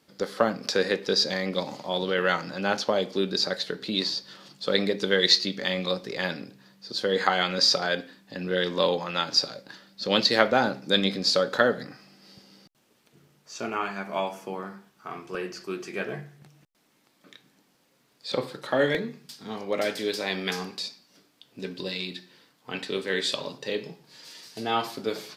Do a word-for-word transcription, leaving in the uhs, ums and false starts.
the front to hit this angle all the way around, and that's why I glued this extra piece, so I can get the very steep angle at the end. So it's very high on this side and very low on that side. So once you have that, then you can start carving. So now I have all four um, blades glued together. So for carving, uh, what I do is I mount the blade onto a very solid table. And now for the